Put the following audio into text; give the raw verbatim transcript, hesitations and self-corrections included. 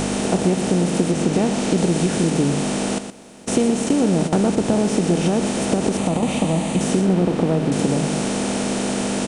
ответственности за себя и других людей. Всеми силами она пыталась удержать статус хорошего и сильного руководителя.